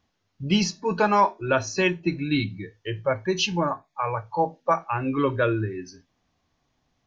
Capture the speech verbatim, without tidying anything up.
Disputano la Celtic League e partecipano alla Coppa Anglo-Gallese.